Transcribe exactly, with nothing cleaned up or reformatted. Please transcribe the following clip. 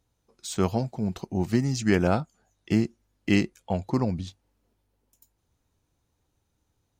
se rencontre au Venezuela et et en Colombie.